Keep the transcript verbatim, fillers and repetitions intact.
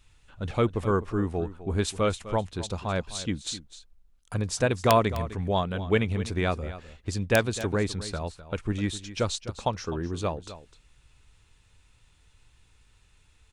and hope of her approval were his first prompters to higher pursuits. And instead of guarding him from one and winning him to the other, his endeavours to raise himself had produced just the contrary result.